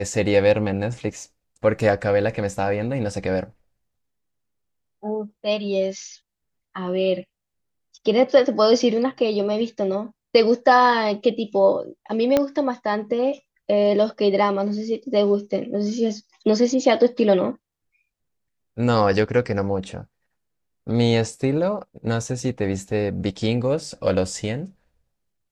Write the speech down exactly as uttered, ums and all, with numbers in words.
serie verme en Netflix, porque acabé la que me estaba viendo y no sé qué ver. Uh, series. A ver, si quieres te, te puedo decir unas que yo me he visto, ¿no? ¿Te gusta qué tipo? A mí me gustan bastante eh, los K-dramas, no sé si te gusten, no sé si es, no sé si sea tu estilo, ¿no? No, yo creo que no mucho. Mi estilo, no sé si te viste Vikingos o Los cien.